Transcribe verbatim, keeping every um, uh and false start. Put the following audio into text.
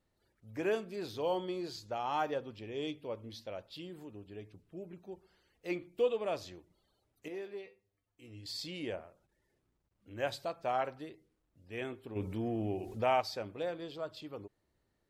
grandes homens da área do direito administrativo, do direito público, em todo o Brasil. Ele inicia, nesta tarde, dentro do, da Assembleia Legislativa,